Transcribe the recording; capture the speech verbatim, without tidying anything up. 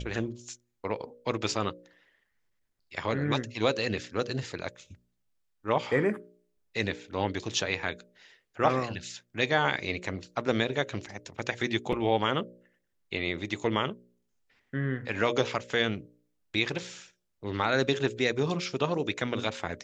في الهند قرب سنة. يعني هو الواد امم الواد انف الواد انف في الأكل. راح الف. انف اللي هو ما بياكلش أي حاجة. راح اه انف رجع، يعني كان قبل ما يرجع كان في حتة فاتح فيديو كول وهو معانا، يعني فيديو كول معانا. امم الراجل حرفيا بيغرف، والمعلقة اللي بيغرف بيها بيهرش في ظهره وبيكمل غرف عادي.